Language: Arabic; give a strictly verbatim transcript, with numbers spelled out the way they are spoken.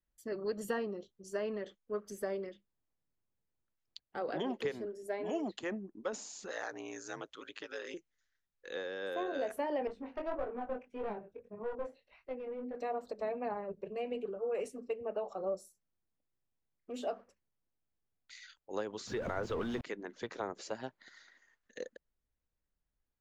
وديزاينر ديزاينر ويب ديزاينر او ابلكيشن ممكن ديزاينر. ممكن بس يعني زي ما تقولي كده ايه. سهلة آه سهلة، مش محتاجة برمجة كتير على فكرة، هو بس تحتاج ان انت تعرف تتعامل على البرنامج اللي هو اسمه فيجما ده وخلاص، مش اكتر. والله بصي انا عايز اقول لك ان الفكره نفسها